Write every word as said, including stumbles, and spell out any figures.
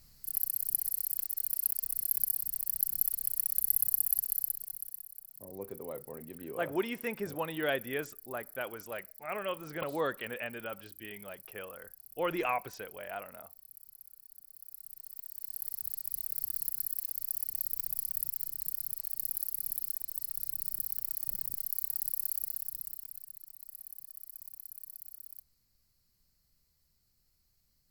I'll look at the whiteboard and give you like, a, what do you think is one of your ideas like that was like, I don't know if this is going to work, and it ended up just being like killer, or the opposite way? I don't know.